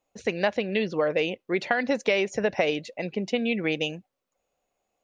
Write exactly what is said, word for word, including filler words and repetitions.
noticing nothing newsworthy, returned his gaze to the page and continued reading.